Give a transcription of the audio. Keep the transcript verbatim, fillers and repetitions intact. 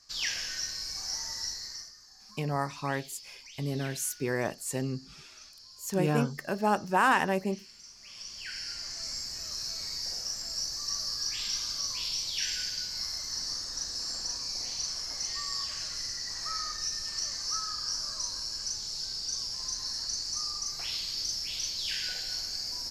in our hearts and in our spirits. And so I yeah. think about that, and I think